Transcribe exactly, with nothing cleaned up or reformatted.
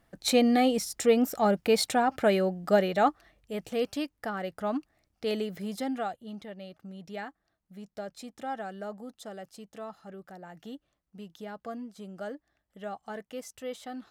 Chennai strings orchestra प्रयोग गरेर athletic कार्यक्रम, टेलिभिजन र इन्टरनेट मिडिया, वृत्तचित्र र लघु चलचित्रहरूका लागि विज्ञापन जिङ्गल र अर्केस्ट्रेसन